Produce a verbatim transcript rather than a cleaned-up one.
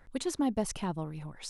Which is my best cavalry horse?